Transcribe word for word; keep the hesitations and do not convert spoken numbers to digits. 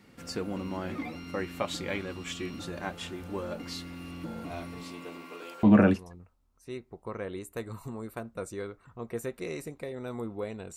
To one of my very fussy A-level students, it actually works. Um, he doesn't believe it. Poco realista. Sí, poco realista y como muy fantasioso. Aunque sé que dicen que hay unas muy buenas.